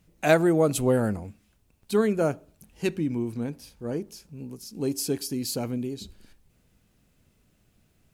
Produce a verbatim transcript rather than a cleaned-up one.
Everyone's wearing them. During the hippie movement, right, late sixties, seventies,